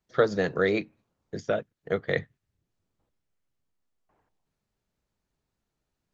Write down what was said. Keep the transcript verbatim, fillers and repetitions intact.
president, right? Is that okay?